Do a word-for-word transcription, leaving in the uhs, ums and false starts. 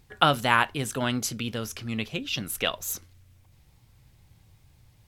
of that is going to be those communication skills.